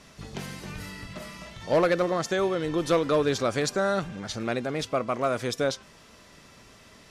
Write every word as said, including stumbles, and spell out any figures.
Hola, què tal, com esteu? Benvinguts al Gaudeix la Festa, una setmaneta més per parlar de festes